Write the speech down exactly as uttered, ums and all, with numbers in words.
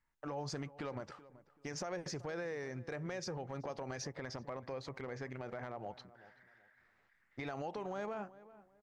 los once mil kilómetros. Quién sabe si fue de, en tres meses o fue en cuatro meses que le zamparon todos esos kilometrajes a la moto. Y la moto nueva